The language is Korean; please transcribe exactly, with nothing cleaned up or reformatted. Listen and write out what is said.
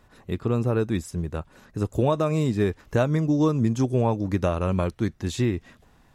예, 그런 사례도 있습니다. 그래서 공화당이 이제 대한민국은 민주공화국이다라는 말도 있듯이